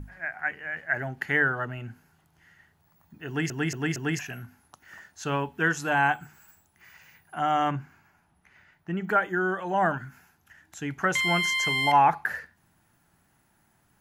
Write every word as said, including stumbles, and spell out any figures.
I, I, I don't care. I mean, at least, at least, at least, at least. So there's that. Um, then you've got your alarm. So you press once to lock.